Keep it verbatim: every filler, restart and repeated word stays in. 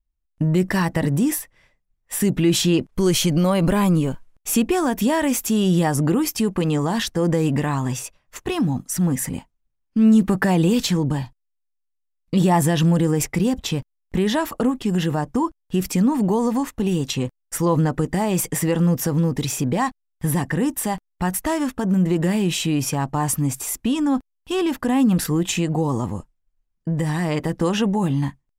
Бекатор Дис, сыплющий площадной бранью, сипел от ярости, и я с грустью поняла, что доигралась, в прямом смысле. Не покалечил бы. Я зажмурилась крепче, прижав руки к животу и втянув голову в плечи, словно пытаясь свернуться внутрь себя, закрыться, подставив под надвигающуюся опасность спину или, в крайнем случае, голову. Да, это тоже больно.